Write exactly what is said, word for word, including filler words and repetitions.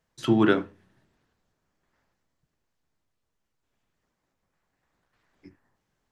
Textura.